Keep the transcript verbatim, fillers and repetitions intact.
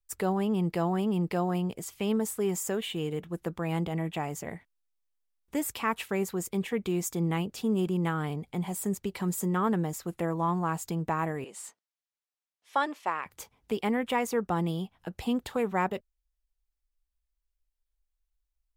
Going and going and going is famously associated with the brand Energizer. This catchphrase was introduced in nineteen eighty-nine and has since become synonymous with their long-lasting batteries. Fun fact, the Energizer Bunny, a pink toy rabbit